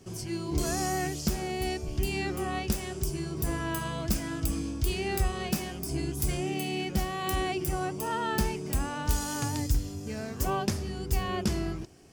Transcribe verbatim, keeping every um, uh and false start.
To worship, here I am to bow down, here I am to say that you're my God, you're all together